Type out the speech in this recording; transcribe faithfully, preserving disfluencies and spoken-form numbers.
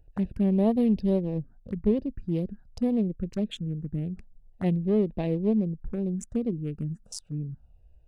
After another interval, a boat appeared, turning the projection in the bank, and rowed by a woman pulling steadily against the stream.